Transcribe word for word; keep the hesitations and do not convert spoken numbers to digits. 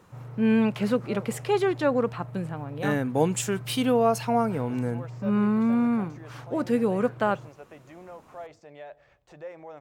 음, 계속 이렇게 스케줄적으로 바쁜 상황이요? 네, 멈출 필요와 상황이 없는. 음, 오, 되게 어렵다.